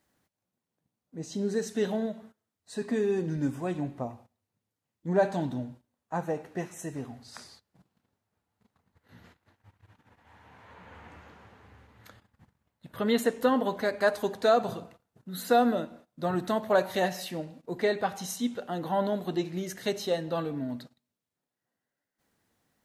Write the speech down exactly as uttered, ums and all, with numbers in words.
Mais si nous espérons ce que nous ne voyons pas, nous l'attendons avec persévérance. Du premier septembre au quatre octobre, nous sommes dans le temps pour la création, auquel participent un grand nombre d'églises chrétiennes dans le monde.